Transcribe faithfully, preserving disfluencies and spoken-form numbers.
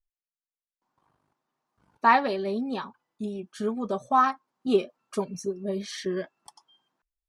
白尾雷鸟以植物的花叶种子为食。